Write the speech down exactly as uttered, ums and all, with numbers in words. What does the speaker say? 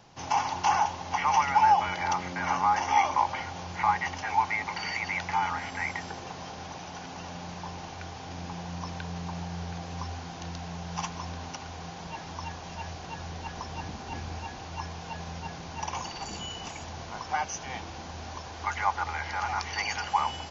Somewhere in that birdhouse, there's a live ping box. Find it, and we'll be able to see the entire estate. I've patched in. Good job, double oh seven. I'm seeing it as well.